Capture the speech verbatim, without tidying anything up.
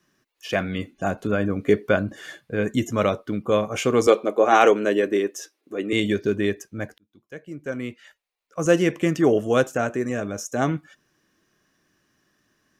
semmi. Tehát tulajdonképpen uh, itt maradtunk a, a sorozatnak a háromnegyedét, vagy négyötödét meg tudtuk tekinteni. Az egyébként jó volt, tehát én élveztem.